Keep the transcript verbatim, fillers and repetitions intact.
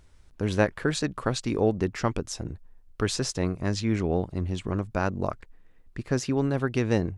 There's that cursed crusty old De Trumpetson, persisting, as usual, in his run of bad luck, because he will never give in,